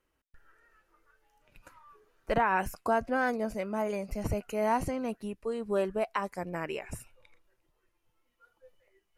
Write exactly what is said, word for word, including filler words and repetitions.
Tras cuatro años en Valencia se queda sin equipo y vuelve a Canarias.